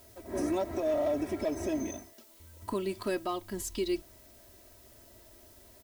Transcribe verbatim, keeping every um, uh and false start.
It's not a difficult thing. Koliko je balkanski region